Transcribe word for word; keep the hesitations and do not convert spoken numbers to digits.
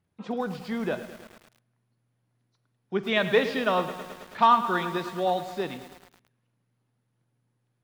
towards Judah with the ambition of conquering this walled city.